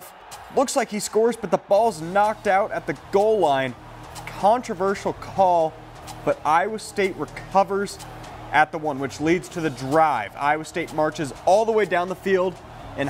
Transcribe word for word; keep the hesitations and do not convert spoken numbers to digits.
Looks like he scores, but the ball's knocked out at the goal line. Controversial call, but Iowa State recovers at the one, which leads to the drive. Iowa State marches all the way down the field and